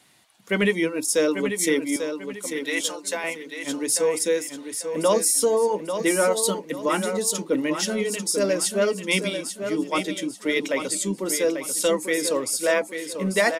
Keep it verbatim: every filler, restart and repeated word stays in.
Primitive unit cell Primitive would save you computational time and resources, and, resources. and also and also there are some advantages to conventional unit cell as well. Maybe you wanted to create like a super cell, like a surface or a slab. In that